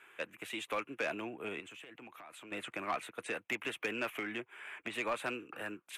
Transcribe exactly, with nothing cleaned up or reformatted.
at vi kan se Stoltenberg nu, øh, en socialdemokrat som NATO-generalsekretær. Det bliver spændende at følge. Hvis ikke også han, han